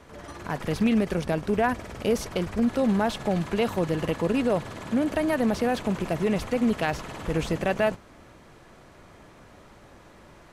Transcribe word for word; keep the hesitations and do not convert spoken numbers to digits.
A tres mil metros de altura es el punto más complejo del recorrido. No entraña demasiadas complicaciones técnicas, pero se trata